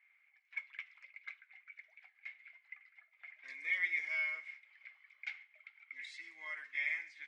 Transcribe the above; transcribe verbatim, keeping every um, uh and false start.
And there you have your seawater gans.